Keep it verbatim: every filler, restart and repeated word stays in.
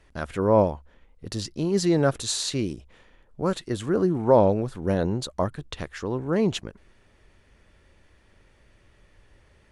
After all, it is easy enough to see what is really wrong with Wren's architectural arrangement.